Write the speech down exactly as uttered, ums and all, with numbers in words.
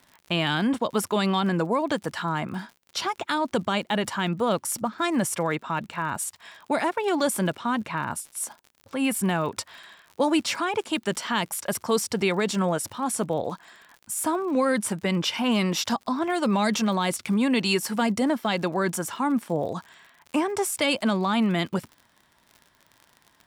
and what was going on in the world at the time, check out the Bite at a Time Books Behind the Story podcast, wherever you listen to podcasts. Please note, while we try to keep the text as close to the original as possible, some words have been changed to honor the marginalized communities who've identified the words as harmful, and to stay in alignment with